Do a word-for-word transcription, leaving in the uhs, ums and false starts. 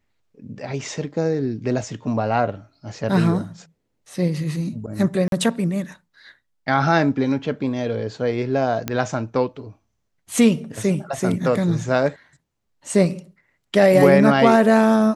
ahí cerca del, de la circunvalar, hacia arriba. Ajá. Sí, sí, sí. En Bueno. plena Chapinera. Ajá, en pleno Chapinero, eso ahí es la de la Santoto, Sí, la zona de sí, la sí, acá Santoto, no. ¿sí sabes? Sí, que ahí hay Bueno, una ahí, cuadra,